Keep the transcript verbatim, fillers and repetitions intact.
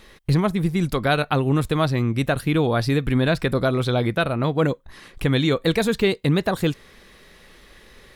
Es más difícil tocar algunos temas en Guitar Hero o así de primeras que tocarlos en la guitarra, ¿no? Bueno, que me lío. El caso es que en Metal Hellsinger